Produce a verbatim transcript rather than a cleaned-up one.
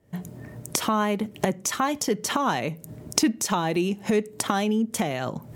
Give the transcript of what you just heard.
tied a tighter tie to tidy her tiny tail.